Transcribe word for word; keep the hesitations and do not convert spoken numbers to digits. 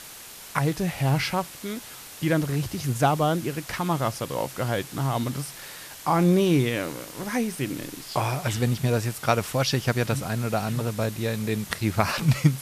alte Herrschaften, die dann richtig sabbernd ihre Kameras da drauf gehalten haben. Und das, oh nee, weiß ich nicht. Oh, also wenn ich mir das jetzt gerade vorstelle, ich habe ja das ein oder andere bei dir in den privaten